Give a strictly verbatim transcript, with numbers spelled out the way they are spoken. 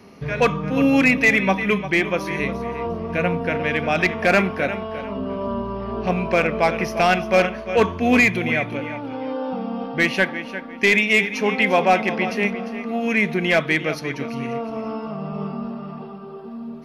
और पूरी तेरी मखलूक बेबस है। करम कर मेरे मालिक, करम कर हम पर, पाकिस्तान पर और पूरी दुनिया पर। बेशक तेरी एक छोटी वबा के पीछे पूरी दुनिया बेबस हो चुकी है।